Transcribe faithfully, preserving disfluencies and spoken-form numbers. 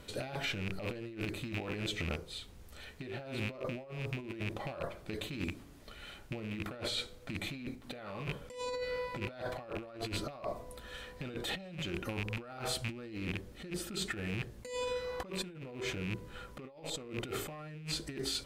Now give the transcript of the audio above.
action of any of the keyboard instruments. It has but one moving part, the key. When you press the key down, the back part rises up, and a tangent or brass blade hits the string, puts it in motion, but also defines its